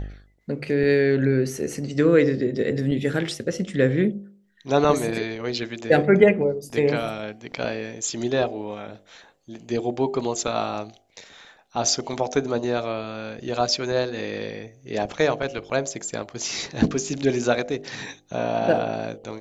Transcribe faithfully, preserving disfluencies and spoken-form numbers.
Donc, euh, le, c- cette vidéo est, de- de- est devenue virale. Je sais pas si tu l'as vue. Non, non, Mais C'était mais oui, j'ai vu c'était un des, peu gag, ouais. des C'était, cas, des cas euh, similaires où euh, les- des robots commencent à, à se comporter de manière euh, irrationnelle et, et après, en fait, le problème, c'est que c'est impossible, impossible de les arrêter. ça. Euh, donc,